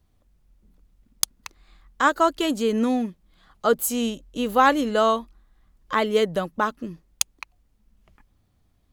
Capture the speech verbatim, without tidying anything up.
Akɔkejenu ɔti ivali lɔ aliɛ dɔnkpakun.